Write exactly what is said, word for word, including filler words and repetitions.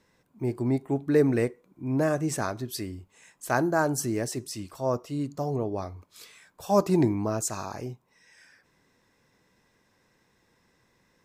เมกุมิกรุ๊ปเล่มเล็กหน้าที่สามสิบสี่สันดานเสียสิบสี่ข้อที่ต้องระวังข้อที่หนึ่งมาสาย